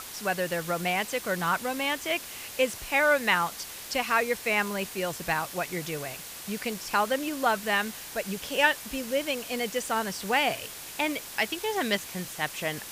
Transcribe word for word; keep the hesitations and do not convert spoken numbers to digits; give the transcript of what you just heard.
whether they're romantic or not romantic, is paramount to how your family feels about what you're doing. You can tell them you love them, but you can't be living in a dishonest way. And I think there's a misconception